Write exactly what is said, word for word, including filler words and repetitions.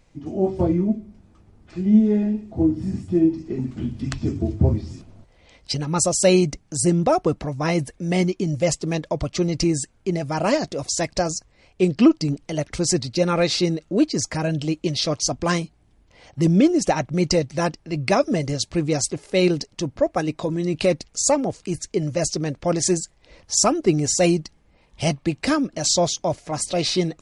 to offer you clear, consistent and predictable policy. Chinamasa said Zimbabwe provides many investment opportunities in a variety of sectors, including electricity generation, which is currently in short supply. The minister admitted that the government has previously failed to properly communicate some of its investment policies, something he said had become a source of frustration